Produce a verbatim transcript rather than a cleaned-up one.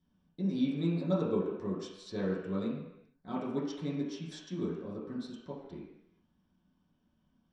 In the evening another boat approached Sarah's dwelling, out of which came the chief steward of the prince's property.